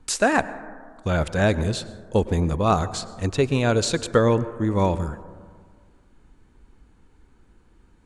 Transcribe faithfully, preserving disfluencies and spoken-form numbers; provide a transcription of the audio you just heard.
"What's that?" laughed Agnes, opening the box and taking out a six-barreled revolver.